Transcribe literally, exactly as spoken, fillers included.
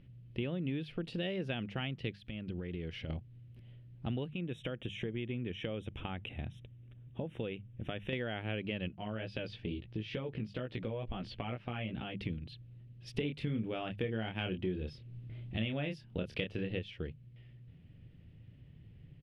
The only news for today is that I'm trying to expand the radio show. I'm looking to start distributing the show as a podcast. Hopefully, if I figure out how to get an R S S feed, the show can start to go up on Spotify and iTunes. Stay tuned while I figure out how to do this. Anyways, let's get to the history.